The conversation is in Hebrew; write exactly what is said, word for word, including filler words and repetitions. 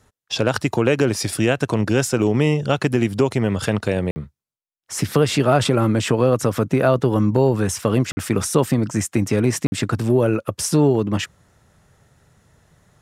שלחתי קולגה לספריית הקונגרס הלאומי רק כדי לבדוק אם הם אכן קיימים. ספרי שירה של המשורר הצרפתי ארתור רמבו וספרים של פילוסופים אקזיסטנציאליסטים שכתבו על אבסורד, משהו.